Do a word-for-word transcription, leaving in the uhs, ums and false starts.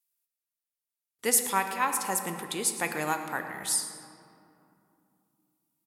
This podcast has been produced by Greylock Partners.